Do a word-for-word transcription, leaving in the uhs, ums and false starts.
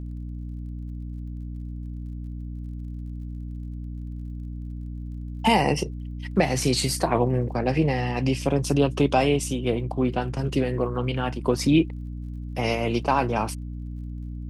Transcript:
Eh, s beh sì, ci sta comunque. Alla fine, a differenza di altri paesi che in cui i cantanti vengono nominati così, ehm, l'Italia